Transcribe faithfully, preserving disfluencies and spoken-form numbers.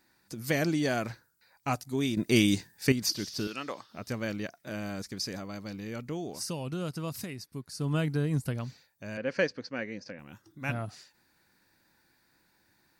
väljer att gå in i feedstrukturen då. Att jag väljer, eh, ska vi se här, vad jag väljer jag då? Sa du att det var Facebook som ägde Instagram? Eh, det är Facebook som äger Instagram, ja. Men... Ja.